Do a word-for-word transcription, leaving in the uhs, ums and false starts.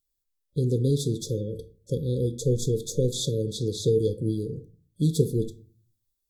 In the natal chart, there are a total of twelve signs in the zodiac wheel, each of which